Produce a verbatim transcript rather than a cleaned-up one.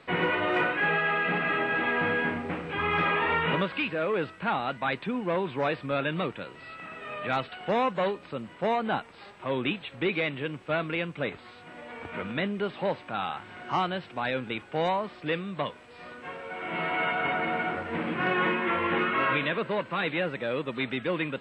The Mosquito is powered by two Rolls-Royce Merlin motors. Just four bolts and four nuts hold each big engine firmly in place. Tremendous horsepower, harnessed by only four slim bolts. We never thought five years ago that we'd be building the